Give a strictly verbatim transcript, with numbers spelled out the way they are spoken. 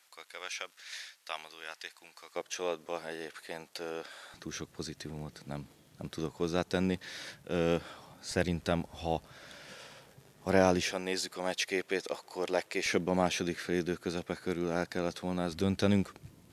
kevesebb támadójátékunkkal kapcsolatban egyébként túl sok pozitívumot nem, nem tudok hozzátenni. Szerintem, ha, ha reálisan nézzük a meccsképét, akkor legkésőbb a második félidő közepe körül el kellett volna ezt döntenünk.